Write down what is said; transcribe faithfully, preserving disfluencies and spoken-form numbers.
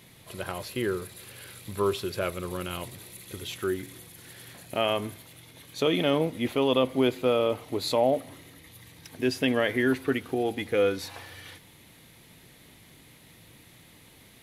to the house here versus having to run out to the street. Um, so, you know, you fill it up with, uh, with salt. This thing right here is pretty cool because